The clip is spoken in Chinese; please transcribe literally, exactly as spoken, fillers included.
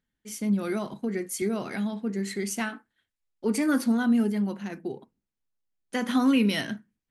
一些牛肉或者鸡肉，然后或者是虾，我真的从来没有见过排骨，在汤里面。